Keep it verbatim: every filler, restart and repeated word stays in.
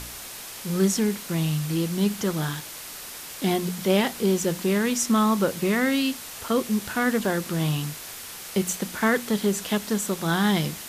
lizard brain, the amygdala. And that is a very small but very potent part of our brain. It's the part that has kept us alive.